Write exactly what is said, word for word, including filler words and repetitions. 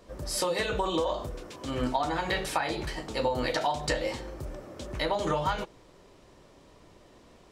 সোহেল বলল one hundred five এবং এটা অক্টালে, এবং রোহান